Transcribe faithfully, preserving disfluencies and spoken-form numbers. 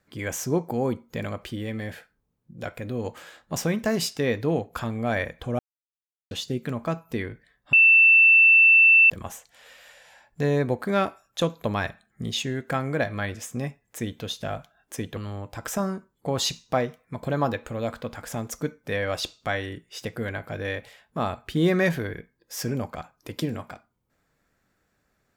気がすごく多いっていうのが ピーエムエフ だけど、まあ、それに対してどう考え、トライしていくのかっていう話をしてます。で、僕がちょっと前、にしゅうかんぐらい前にですね、ツイートしたツイートのたくさんこう失敗、まあ、これまでプロダクトたくさん作っては失敗してくる中で、まあ ピーエムエフ するのかできるのか。